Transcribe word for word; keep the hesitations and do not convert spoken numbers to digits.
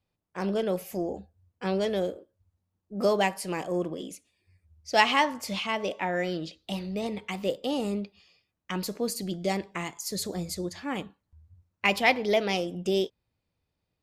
I'm going to fool. I'm going to go back to my old ways. So I have to have it arranged. And then at the end, I'm supposed to be done at so, so and so time. I try to let my day